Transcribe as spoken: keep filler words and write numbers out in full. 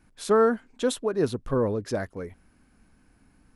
Sir, just what is a pearl exactly?